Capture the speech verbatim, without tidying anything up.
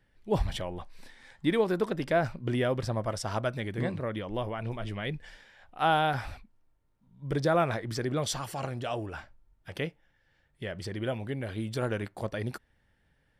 Wah, Masya Allah. Jadi waktu itu ketika beliau bersama para sahabatnya gitu kan, hmm. radhiyallahu anhum ajmain, uh, berjalan lah, bisa dibilang safar yang jauh lah. Oke? Okay? Ya bisa dibilang mungkin hijrah dari kota ini